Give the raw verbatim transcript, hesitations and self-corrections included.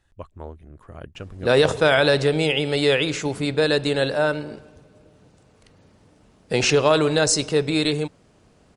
Buck Mulligan cried, jumping up. لا يخفى على جميع من يعيش في بلدنا الآن انشغال الناس كبيرهم